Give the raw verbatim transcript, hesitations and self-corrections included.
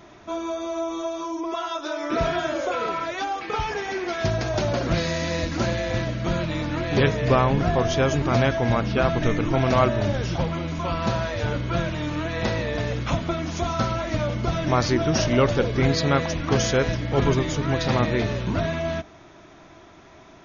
Οι Earthbound παρουσιάζουν τα νέα κομμάτια από το επερχόμενο άλμπουμ τους. Μαζί τους οι Lord θερτίν σε ένα ακουστικό σετ όπως δεν τους έχουμε ξαναδεί.